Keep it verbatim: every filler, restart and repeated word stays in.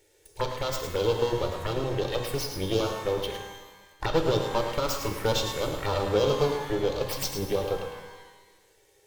Podcast available by funding the Access Media project. Other great podcasts from Fresh F M are available through the access media dot com.